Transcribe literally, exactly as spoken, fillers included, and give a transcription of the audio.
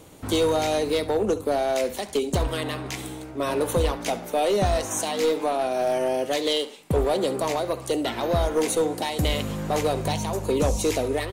Chiêu uh, Gear bốn được uh, phát triển trong hai năm mà Luffy học tập với uh, Sai và Rayleigh cùng với những con quái vật trên đảo uh, Rusukaina bao gồm cá sấu, khỉ đột, sư tử, rắn.